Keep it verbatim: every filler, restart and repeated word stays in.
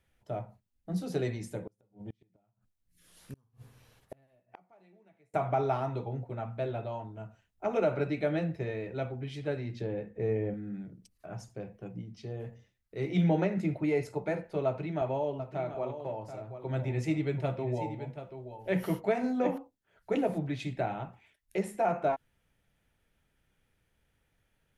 Ta. Non so se l'hai vista questa pubblicità. Eh, appare una che sta ballando, comunque una bella donna. Allora, praticamente la pubblicità dice, ehm, aspetta, dice eh, il momento in cui hai scoperto la prima La volta prima volta qualcosa, come a dire, sei qualcosa, come a diventato dire, sei uomo. diventato uomo. Ecco, Ecco, quello, quella pubblicità è stata